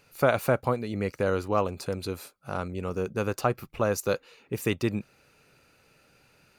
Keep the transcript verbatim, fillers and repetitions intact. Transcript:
fair, fair point that you make there as well, in terms of, um, you know, the, they're the type of players that if they didn't